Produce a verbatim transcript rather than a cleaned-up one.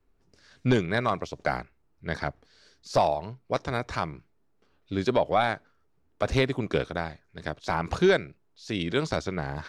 หนึ่งแน่นอนประสบการณ์นะครับสองวัฒนธรรมหรือจะบอกว่าประเทศที่คุณเกิดก็ได้นะครับสามเพื่อนสี่เรื่องศาสนา